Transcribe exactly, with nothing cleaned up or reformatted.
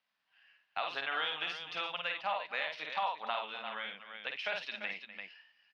I was in the room listening to them when they talked. They actually talked when I was in the room. They trusted me.